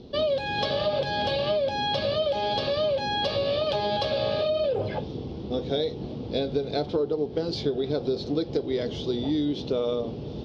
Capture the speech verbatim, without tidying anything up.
Okay, and then after our double bends here, we have this lick that we actually used uh,